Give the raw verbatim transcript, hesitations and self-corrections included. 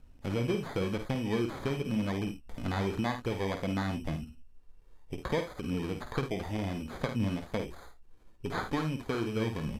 As I did so, the thing rose straight at me in a leap, and I was knocked over like a ninepin. It clutched at me with its crippled hand and struck me in the face. It spring-floated over me,